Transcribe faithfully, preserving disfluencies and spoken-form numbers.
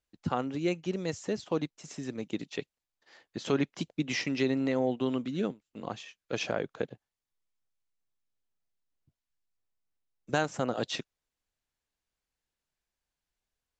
Tanrı'ya girmese soliptisizme girecek. Ve soliptik bir düşüncenin ne olduğunu biliyor musun Aş aşağı yukarı? Ben sana açık